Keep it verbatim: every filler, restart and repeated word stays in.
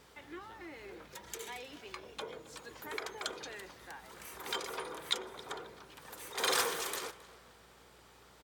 No, maybe it's the tractor's birthday.